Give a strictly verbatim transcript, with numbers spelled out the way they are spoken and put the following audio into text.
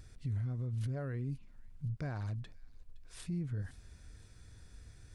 You have a very bad fever.